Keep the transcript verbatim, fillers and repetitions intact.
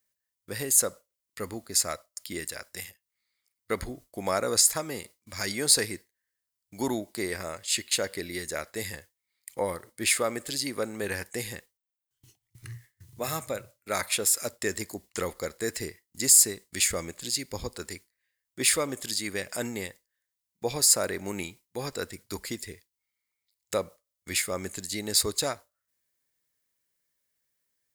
वह सब प्रभु के साथ किए जाते हैं। प्रभु कुमारावस्था में भाइयों सहित गुरु के यहाँ शिक्षा के लिए जाते हैं और विश्वामित्र जी वन में रहते हैं। वहाँ पर राक्षस अत्यधिक उपद्रव करते थे, जिससे विश्वामित्र जी बहुत अधिक विश्वामित्र जी व अन्य बहुत सारे मुनि बहुत अधिक दुखी थे। तब विश्वामित्र जी ने सोचा